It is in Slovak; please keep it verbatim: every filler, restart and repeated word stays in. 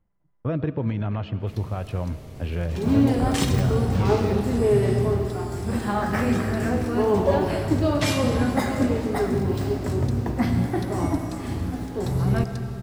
Len pripomínam našim poslucháčom, že demokracia...